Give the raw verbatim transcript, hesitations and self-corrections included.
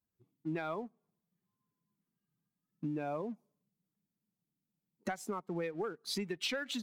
No. No. That's not the way it works. See, the church is